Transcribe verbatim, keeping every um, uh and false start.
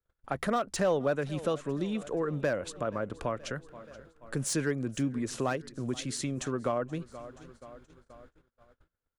I cannot tell whether he felt relieved or embarrassed by my departure, considering the dubious light in which he seemed to regard me.